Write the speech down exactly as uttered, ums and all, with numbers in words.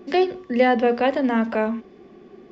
для адвоката на ока